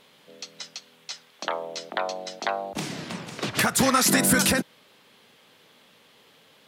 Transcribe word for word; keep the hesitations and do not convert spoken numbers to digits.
Katona steht für Ken.